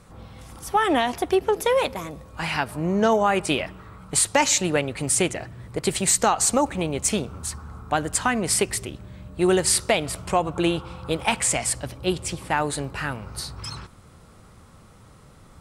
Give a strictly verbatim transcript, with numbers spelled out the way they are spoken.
So why on earth do people do it then? I have no idea, especially when you consider that if you start smoking in your teens, by the time you're sixty, you will have spent probably in excess of eighty thousand pounds.